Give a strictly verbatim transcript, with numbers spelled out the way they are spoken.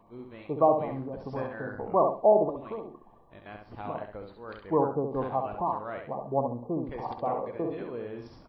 moving away from the center. Well, all the way through. And that's how right. echoes work. They well, work from left to right. Like one and two. Okay, so what I'm going to do is